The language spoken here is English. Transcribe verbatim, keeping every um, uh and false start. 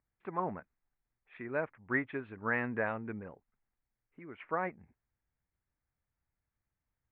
Just a moment. She left Breeches and ran down to Milt. He was frightened.